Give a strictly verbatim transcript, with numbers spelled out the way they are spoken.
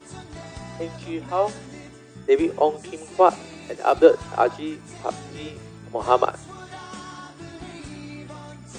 Heng Chi Hao, David Ong Kim Hua, and Abdul Aziz Pakji Muhammad.